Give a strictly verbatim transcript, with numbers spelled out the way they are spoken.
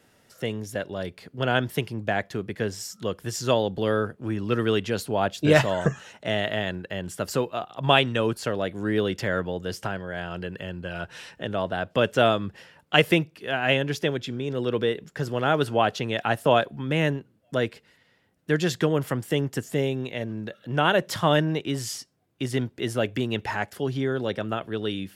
things that, like, when I'm thinking back to it, because look, this is all a blur. We literally just watched this yeah. all and, and and stuff. So uh, my notes are like really terrible this time around, and and uh, and all that. But um, I think I understand what you mean a little bit, because when I was watching it, I thought, man, like they're just going from thing to thing, and not a ton is is in, is like being impactful here. Like I'm not really